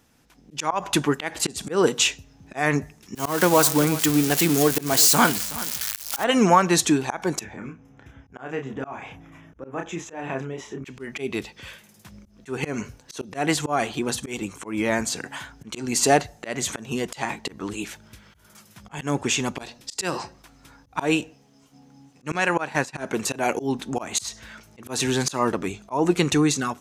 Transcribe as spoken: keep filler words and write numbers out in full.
job to protect his village, and Naruto was going to be nothing more than my son. I didn't want this to happen to him, neither did I, but what you said has misinterpreted to him, so that is why he was waiting for your answer, until he said that is when he attacked, I believe. I know, Kushina, but still, I, no matter what has happened, said our old voice, it was Hiruzen Sarutobi. All we can do is now